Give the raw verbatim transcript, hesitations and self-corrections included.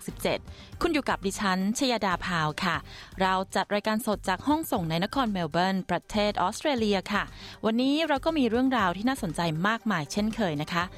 สิบเจ็ดคุณอยู่กับดิฉันชยดาพาวค่ะเราจัดรายการสดจากห้องส่งในนครเมลเบิร์นประเทศออสเตรเลียค่ะวันนี้เราก็มีเรื่องราวที่น่าสนใจมากมายเช่นเคยนะคะ